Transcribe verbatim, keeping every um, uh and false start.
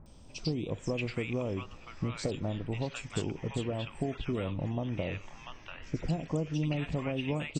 Tree off Rutherford Road, near Stoke Mandeville Hospital, at around four p m on Monday. The cat gradually made her way right to